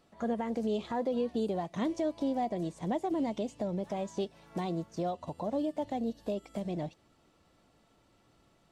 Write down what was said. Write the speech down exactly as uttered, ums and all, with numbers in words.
この番組 How do you feel は感情キーワードに様々なゲストをお迎えし、毎日を心豊かに生きていくための